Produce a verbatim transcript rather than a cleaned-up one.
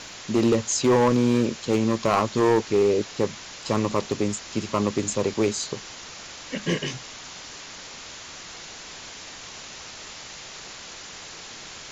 delle azioni che hai notato che ti, ti hanno fatto pens- che ti fanno pensare questo?